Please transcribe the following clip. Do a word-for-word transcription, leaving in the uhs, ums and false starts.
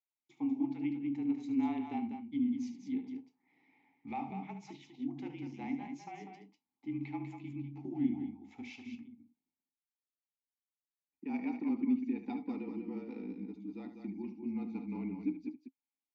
von Rotary International dann initiiert. Warum hat sich Rotary seinerzeit dem Kampf gegen Polio verschrieben? Ja, erst einmal bin ich sehr dankbar darüber, dass du sagst, den Ursprung neunzehnhundertneunundsiebzig.